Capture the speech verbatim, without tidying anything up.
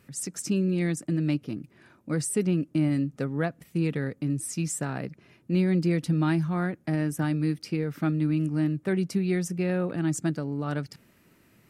sixteen years in the making. We're sitting in the Rep Theater in Seaside, near and dear to my heart as I moved here from New England thirty-two years ago, and I spent a lot of time.